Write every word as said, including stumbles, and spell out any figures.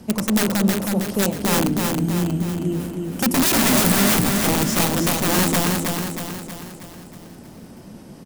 ni kwa sababu kama kupokea kitu gani